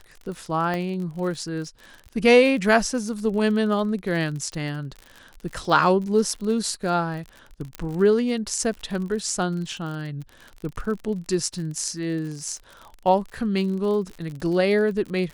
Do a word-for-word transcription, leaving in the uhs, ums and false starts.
the flying horses, the gay dresses of the women on the grandstand, the cloudless blue sky, the brilliant September sunshine, the purple distances, all commingled in a glare that made